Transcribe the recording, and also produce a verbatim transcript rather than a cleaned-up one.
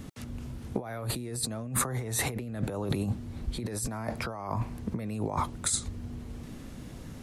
While he is known for his hitting ability, he does not draw many walks.